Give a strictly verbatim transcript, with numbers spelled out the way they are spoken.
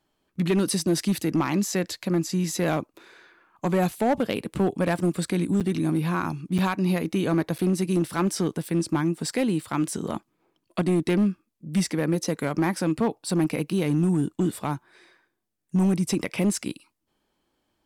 vi bliver nødt til sådan at skifte et mindset, kan man sige, til at, at være forberedte på, hvad der er for nogle forskellige udviklinger, vi har. Vi har den her idé om, at der findes ikke en fremtid, der findes mange forskellige fremtider. Og det er jo dem, vi skal være med til at gøre opmærksom på, så man kan agere i nuet ud fra nogle af de ting, der kan ske.